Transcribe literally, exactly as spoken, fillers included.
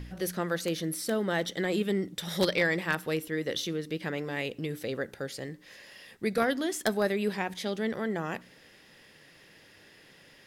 this conversation so much, and I even told Erin halfway through that she was becoming my new favorite person. Regardless of whether you have children or not,